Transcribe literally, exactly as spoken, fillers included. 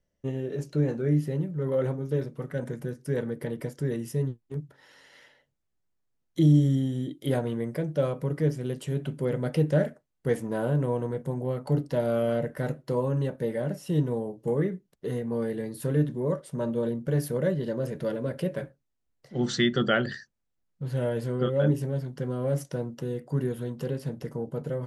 eh, estudiando diseño, luego hablamos de eso porque antes de estudiar mecánica estudié diseño. Y, y a mí me encantaba porque es el hecho de tu poder maquetar. Pues nada, no, no me pongo a cortar cartón ni a pegar, sino voy, eh, modelo en SolidWorks, mando a la impresora y ella me hace toda la maqueta. Uf, sí, total, O sea, eso a mí total. se me hace un tema bastante curioso e interesante como para trabajar.